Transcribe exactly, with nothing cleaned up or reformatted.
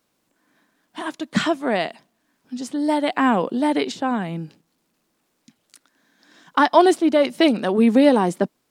You don't have to cover it. Just let it out. Let it shine. I honestly don't think that we realize the